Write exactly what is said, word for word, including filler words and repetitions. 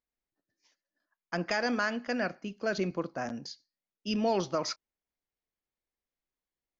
Encara manquen articles importants, i molts dels